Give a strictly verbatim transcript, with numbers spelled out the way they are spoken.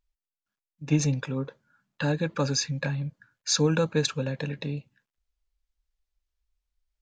These include target processing time, solder-based volatility,